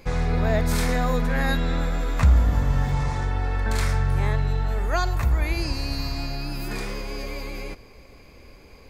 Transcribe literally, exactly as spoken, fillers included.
where children can run free.